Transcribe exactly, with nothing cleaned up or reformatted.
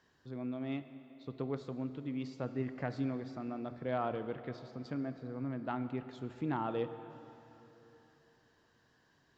Secondo me, sotto questo punto di vista, del casino che sta andando a creare, perché sostanzialmente secondo me Dunkirk sul finale